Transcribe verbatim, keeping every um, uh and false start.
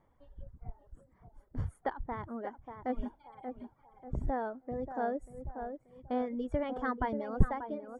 Stop that. Oh my god. Okay. Okay. So, really close. Really close. And these are going to count by milliseconds.